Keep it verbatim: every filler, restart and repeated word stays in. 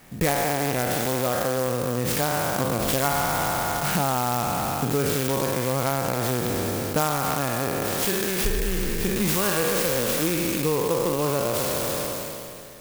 všetky zlé veci